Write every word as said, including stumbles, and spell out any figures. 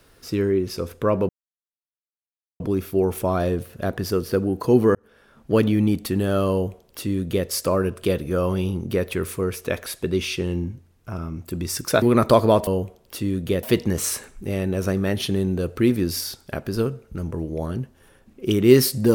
series of probably four or five episodes that will cover what you need to know to get started, get going, get your first expedition um, to be successful. We're going to talk about how to get fitness. And as I mentioned in the previous episode, number one, it is the